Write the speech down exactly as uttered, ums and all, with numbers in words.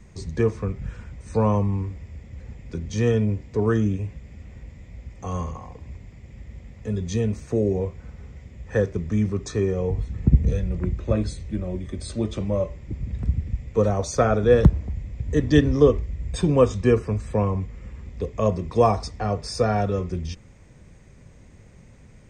It's different from the Gen three um, and the Gen four had the beaver tails and the replace, you know, you could switch them up. But outside of that, it didn't look too much different from the other Glocks outside of the